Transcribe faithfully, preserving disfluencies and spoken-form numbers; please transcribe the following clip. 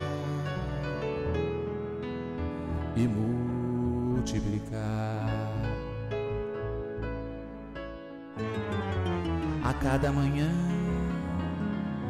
e multiplicar. A cada manhã